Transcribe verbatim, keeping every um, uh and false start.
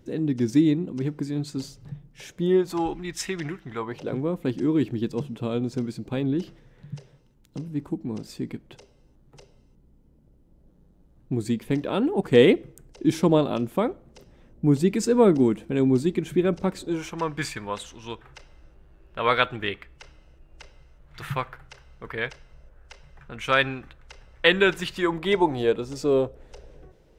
Ende gesehen, aber ich habe gesehen, dass das Spiel so um die zehn Minuten, glaube ich, lang war. Vielleicht irre ich mich jetzt auch total, das ist ja ein bisschen peinlich. Aber wir gucken mal, was es hier gibt. Musik fängt an, okay. Ist schon mal ein Anfang. Musik ist immer gut. Wenn du Musik ins Spiel reinpackst, ist es schon mal ein bisschen was. Also, da war gerade ein Weg. What the fuck? Okay. Anscheinend ändert sich die Umgebung hier. Das ist so...